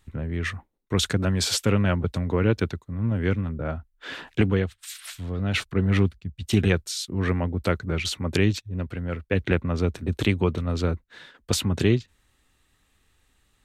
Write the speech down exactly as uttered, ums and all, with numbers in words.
Ненавижу. Просто когда мне со стороны об этом говорят, я такой, ну, наверное, да. Либо я, в, знаешь, в промежутке пяти лет уже могу так даже смотреть, и, например, пять лет назад или три года назад посмотреть.